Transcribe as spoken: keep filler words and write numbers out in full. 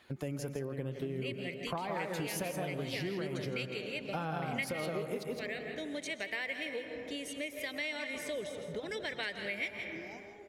and things that they were going to do prior to settling with Zyuranger. Uh, so it, it, पर अब तुम मुझे बता रहे हो कि इसमें समय और रिसोर्स दोनों बर्बाद हुए हैं।